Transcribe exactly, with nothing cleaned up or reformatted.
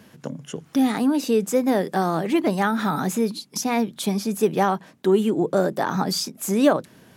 动作。对啊，因为其实真的呃，日本央行啊是现在全世界比较独一无二的哈，是只有